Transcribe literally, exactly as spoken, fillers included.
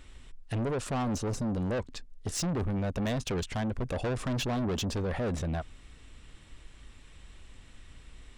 And little Franz listened and looked. It seemed to him that the master was trying to put the whole French language into their heads, and that